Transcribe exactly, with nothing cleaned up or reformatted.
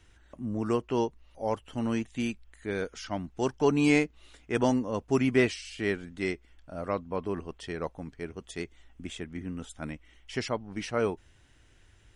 মূলত অর্থনৈতিক সম্পর্ক নিয়ে এবং পরিবেশের যে রদবদল হচ্ছে, রকম ফের হচ্ছে বিশ্বের বিভিন্ন স্থানে, সেসব বিষয়েও